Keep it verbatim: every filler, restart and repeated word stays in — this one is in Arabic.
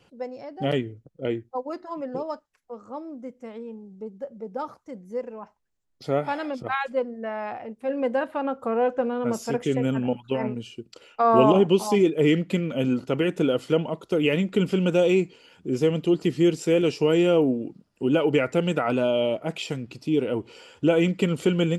بني ادم ايوه ايوه موتهم، اللي هو في غمضة عين بض- بضغطة زر واحد. فانا من صح صح بعد ال- الفيلم ده فانا قررت ان انا ما حسيت اتفرجش ان تاني على الموضوع الافلام. مش والله اه اه بصي، يمكن ال- طبيعة الافلام اكتر، يعني يمكن الفيلم ده ايه زي ما انت قلتي فيه رسالة شوية و... ولا وبيعتمد على اكشن كتير قوي. لا يمكن الفيلم اللي